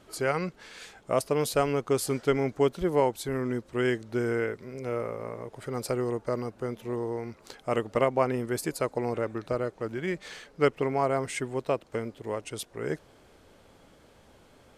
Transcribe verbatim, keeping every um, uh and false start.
cetățean. Asta nu înseamnă că suntem împotriva obținerii unui proiect de uh, cofinanțare europeană pentru a recupera banii investiți acolo în reabilitarea clădirii. Drept urmare, am și votat pentru acest proiect.